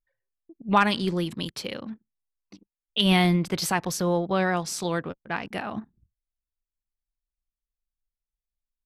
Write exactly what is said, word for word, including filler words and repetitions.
Why don't you leave me too? And the disciples said, well, where else, Lord, would I go?